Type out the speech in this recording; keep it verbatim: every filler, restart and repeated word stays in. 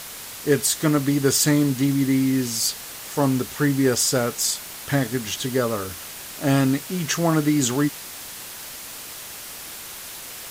it's going to be the same D V Ds from the previous sets packaged together. And each one of these re-